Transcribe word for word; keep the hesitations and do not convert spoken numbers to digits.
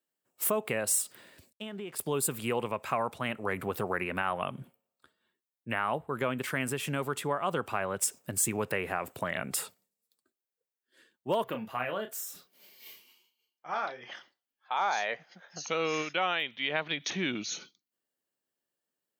focus, and the explosive yield of a power plant rigged with iridium alum. Now, we're going to transition over to our other pilots and see what they have planned. Welcome, pilots! Hi. Hi. So, Dyne, do you have any twos?